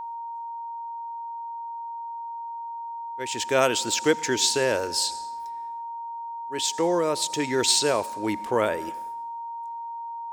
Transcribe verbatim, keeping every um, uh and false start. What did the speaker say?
Gracious God, as the Scripture says, restore us to yourself, we pray.